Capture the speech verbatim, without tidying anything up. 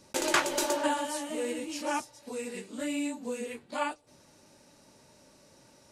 Bounce with it, drop with it, lean with it, rock.